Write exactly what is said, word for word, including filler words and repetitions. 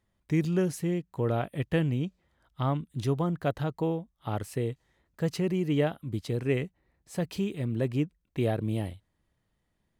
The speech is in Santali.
ᱛᱤᱨᱞᱟᱹ ᱥᱮ ᱠᱚᱲᱟ ᱮᱴᱚᱨᱱᱤ ᱟᱢ ᱡᱚᱵᱟᱱ ᱠᱟᱛᱷᱟᱠᱚ ᱟᱨ/ᱥᱮ ᱠᱟᱹᱪᱷᱟᱹᱨᱤ ᱨᱮᱭᱟᱜ ᱵᱤᱪᱟᱹᱨ ᱨᱮ ᱥᱟᱹᱠᱷᱤ ᱮᱢ ᱞᱟᱹᱜᱤᱫ ᱛᱮᱭᱟᱨ ᱢᱮᱭᱟᱭ ᱾